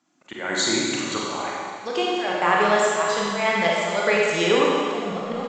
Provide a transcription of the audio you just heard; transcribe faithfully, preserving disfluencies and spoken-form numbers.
D I C terms apply. Looking for a fabulous fashion brand that celebrates you? Then look no